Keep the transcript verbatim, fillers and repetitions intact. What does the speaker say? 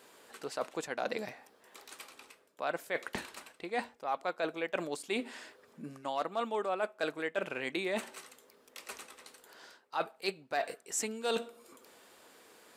तो सब कुछ हटा देगा, परफेक्ट। ठीक है, तो आपका कैलकुलेटर मोस्टली नॉर्मल मोड वाला कैलकुलेटर रेडी है। अब एक सिंगल